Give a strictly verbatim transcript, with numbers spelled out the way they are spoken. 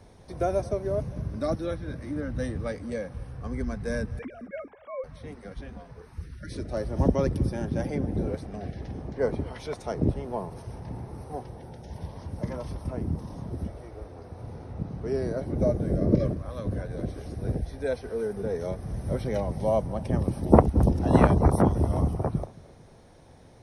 She done that stuff, y'all? I'll do that shit either day. Like, yeah, I'm gonna get my dad. She ain't go. She ain't going. Her shit tight. My brother keeps saying that. I hate when you do that. No. Yeah, her shit's tight. She ain't going. Come on. I got that shit tight. But yeah, that's what y'all do, y'all. I love, I love when I do that shit. Like, she did that shit earlier today, y'all. I wish I got on vlog, but my camera's full. I need to have my phone, y'all.